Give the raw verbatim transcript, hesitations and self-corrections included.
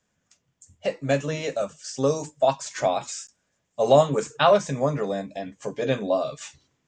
Hit medley of slow foxtrots, along with Alice in Wonderland and Forbidden Love.